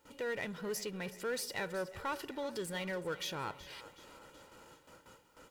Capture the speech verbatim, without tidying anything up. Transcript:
third, I'm hosting my first ever Profitable Designer Workshop.